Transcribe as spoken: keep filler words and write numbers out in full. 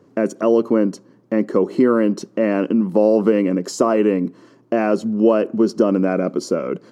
as eloquent and coherent and involving and exciting as what was done in that episode.